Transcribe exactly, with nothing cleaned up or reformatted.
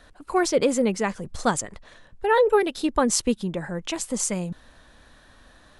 Of course, it isn't exactly pleasant, but I'm going to keep on speaking to her just the same.